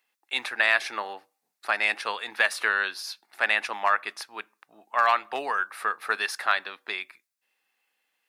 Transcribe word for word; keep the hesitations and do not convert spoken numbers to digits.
international financial investors, financial markets would are on board for, for this kind of big